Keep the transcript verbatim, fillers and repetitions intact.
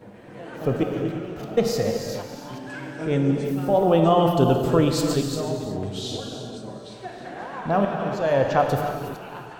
for being complicit in following after the priest's examples. Now in Isaiah chapter